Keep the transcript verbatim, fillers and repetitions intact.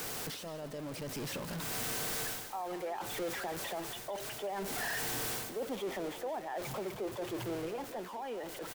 klara demokratifrågan. Ja, men det är absolut självklart. Och eh, det är precis som det står här. Kollektivtrafikmyndigheten har ju ett